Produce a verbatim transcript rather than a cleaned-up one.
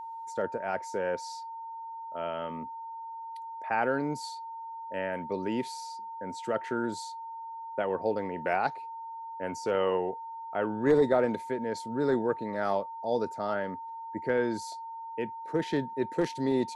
start to access um, patterns and beliefs and structures that were holding me back. And so I really got into fitness, really working out all the time, because it pushed it pushed me